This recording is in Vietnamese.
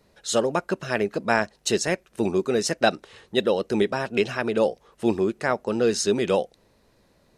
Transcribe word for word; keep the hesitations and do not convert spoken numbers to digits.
Gió Đông Bắc cấp hai đến cấp ba, trời rét, vùng núi có nơi rét đậm, nhiệt độ từ mười ba đến hai mươi độ, vùng núi cao có nơi dưới mười độ.